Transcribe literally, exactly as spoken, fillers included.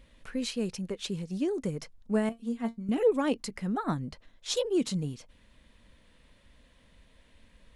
Appreciating that she had yielded where he had no right to command, she mutinied.